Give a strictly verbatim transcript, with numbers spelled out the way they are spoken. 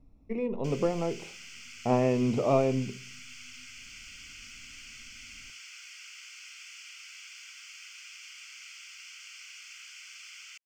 Julian on the brown note, and I'm